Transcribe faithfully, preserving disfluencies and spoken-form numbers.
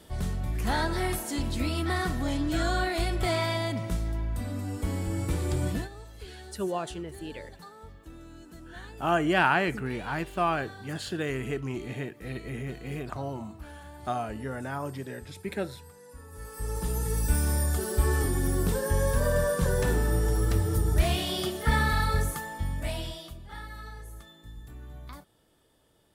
Colors to dream of when you're in bed. To watch in a theater. Uh, yeah, I agree. I thought yesterday it hit me, it hit, it, it, hit, it hit home, uh, your analogy there, just because.